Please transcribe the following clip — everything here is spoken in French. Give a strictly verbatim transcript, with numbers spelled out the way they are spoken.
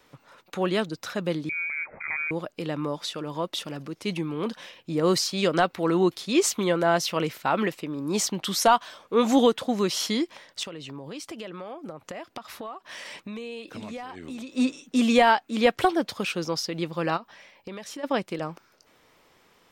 pour lire de très belles livres. Et la mort, sur l'Europe, sur la beauté du monde. Il y a aussi, il y en a pour le wokisme, il y en a sur les femmes, le féminisme, tout ça. On vous retrouve aussi sur les humoristes également, d'Inter parfois. Mais il y, a, il, il, il, y a, il y a plein d'autres choses dans ce livre-là. Et merci d'avoir été là.